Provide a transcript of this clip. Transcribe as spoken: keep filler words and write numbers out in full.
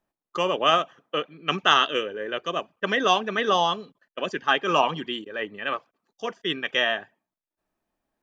ก็แบบว่า เอ่อ น้ำตาเอ่อเลย แล้วก็แบบจะไม่ร้อง จะไม่ร้อง แต่ว่าสุดท้ายก็ร้องอยู่ดี อะไรอย่างเงี้ย แบบโคตรฟินอะแก